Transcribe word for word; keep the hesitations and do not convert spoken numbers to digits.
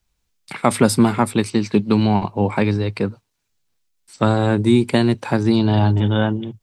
حفلة اسمها حفلة ليلة الدموع أو حاجة زي كده. فدي كانت حزينة يعني غني.